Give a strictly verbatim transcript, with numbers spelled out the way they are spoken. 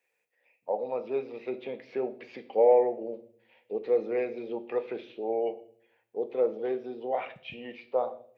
Algumas vezes você tinha que ser o psicólogo, outras vezes o professor, outras vezes o artista.